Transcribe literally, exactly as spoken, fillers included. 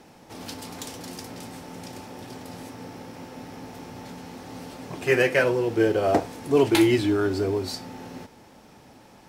Okay, that got a little bit, uh, little bit easier as I was